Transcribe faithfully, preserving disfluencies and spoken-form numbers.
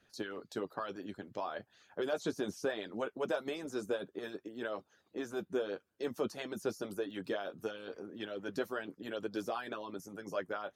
to to a car that you can buy. I mean, that's just insane. What what that means is that it, you know is that the infotainment systems that you get, the you know the different you know the design elements and things like that,